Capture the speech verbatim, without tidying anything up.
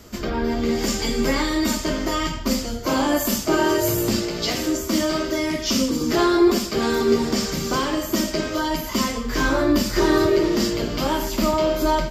And ran up the back with a fuss, fuss. Jeff was still there, chewing gum, gum. Bought us at the bus, hadn't come, come. The bus rolled up.